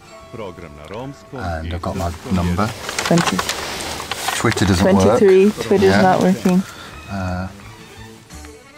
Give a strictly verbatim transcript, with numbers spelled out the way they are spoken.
And I've got my number. twenty. Twitter doesn't work. twenty-three. Twitter's yeah. not working. Uh,